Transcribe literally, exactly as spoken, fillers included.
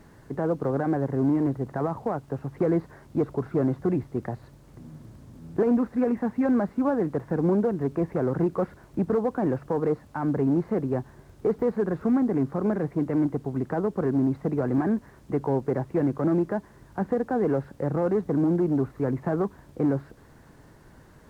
Programa de reuniones de trabajo, actos sociales y excursiones turísticas. La industrialización masiva del tercer mundo enriquece a los ricos y provoca en los pobres hambre y miseria. Este es el resumen del informe recientemente publicado por el Ministerio Alemán de Cooperación Económica acerca de los errores del mundo industrializado en los